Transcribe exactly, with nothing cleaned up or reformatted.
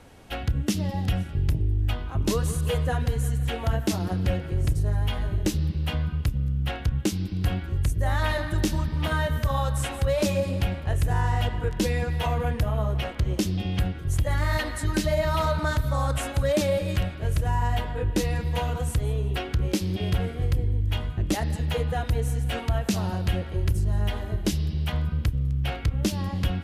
I must get a message to my father this time. It's time to put my thoughts away as I prepare for another day. It's time to lay all my thoughts away as I prepare for the same day. I got to get a message to my father in time.